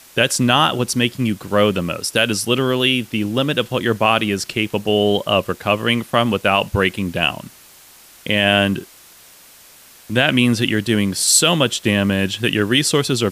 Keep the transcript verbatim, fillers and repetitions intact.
That's not what's making you grow the most. That is literally the limit of what your body is capable of recovering from without breaking down. And that means that you're doing so much damage that your resources are